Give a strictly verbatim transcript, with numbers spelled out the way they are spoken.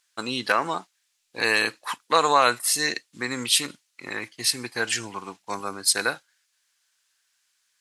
iyiydi ama e, Kurtlar Vadisi benim için e, kesin bir tercih olurdu bu konuda mesela.